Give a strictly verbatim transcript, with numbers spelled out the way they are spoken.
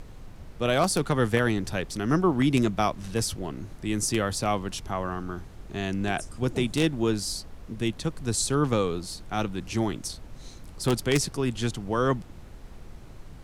But I also cover variant types, and I remember reading about this one, the N C R salvaged power armor, and that cool. what they did was they took the servos out of the joints. So it's basically just wearable.